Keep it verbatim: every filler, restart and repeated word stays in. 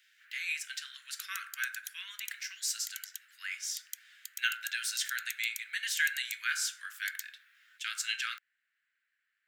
days until it was caught by the quality control systems in place. None of the doses currently being administered in the U S were affected. Johnson and Johnson